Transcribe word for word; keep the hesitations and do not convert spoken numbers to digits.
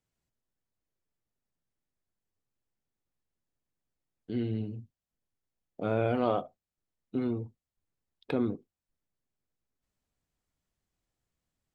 امم آه، انا امم كمل.